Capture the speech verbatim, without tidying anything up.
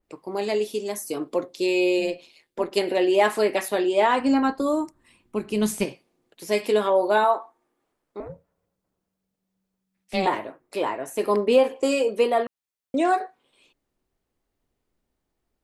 pues cómo es la legislación, porque, porque en realidad fue de casualidad que la mató, porque no sé. Tú sabes que los abogados, ¿Mm? Claro, claro, se convierte, ve la luz del Señor